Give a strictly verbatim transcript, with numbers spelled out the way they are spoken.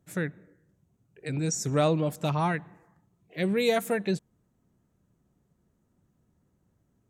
effort in this realm of the heart. Every effort is